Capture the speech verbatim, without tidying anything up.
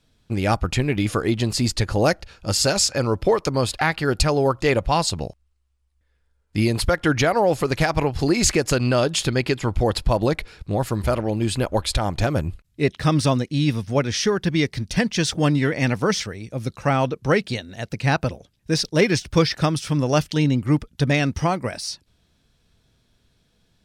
the opportunity for agencies to collect, assess, and report the most accurate telework data possible. The Inspector General for the Capitol Police gets a nudge to make its reports public. More from Federal News Network's Tom Temin. It comes on the eve of what is sure to be a contentious one-year anniversary of the crowd break-in at the Capitol. This latest push comes from the left-leaning group Demand Progress.